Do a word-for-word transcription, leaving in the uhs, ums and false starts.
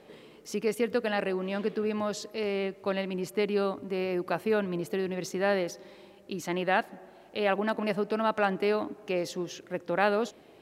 Sí que es cierto que en la reunión que tuvimos eh, con el Ministerio de Educación, Ministerio de Universidades y Sanidad, eh, alguna comunidad autónoma planteó que sus rectorados